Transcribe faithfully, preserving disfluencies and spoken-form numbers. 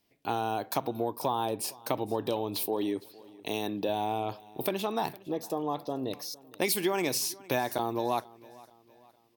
uh, a couple more Clydes, a couple more Dolans for you, and uh, we'll finish on that next on Locked On Knicks. Thanks for joining us back on the Locked